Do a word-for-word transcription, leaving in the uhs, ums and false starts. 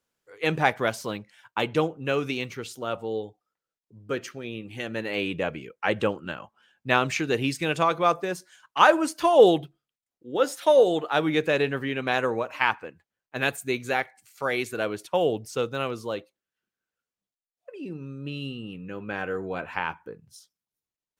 Impact Wrestling. I don't know the interest level between him and A E W. I don't know. Now, I'm sure that he's going to talk about this. I was told, was told I would get that interview no matter what happened. And that's the exact phrase that I was told. So then I was like, what do you mean no matter what happens?